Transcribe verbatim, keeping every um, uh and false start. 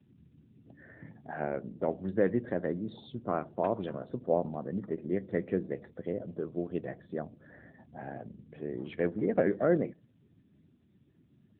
Euh, donc, vous avez travaillé super fort. J'aimerais ça pouvoir, à un moment donné, peut-être lire quelques extraits de vos rédactions. Euh, je vais vous lire un, un extrait.